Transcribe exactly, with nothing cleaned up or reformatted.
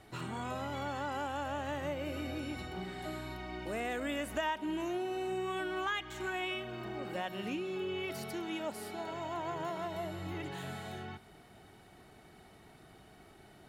Hide, where is that moonlight trail that leads to your side?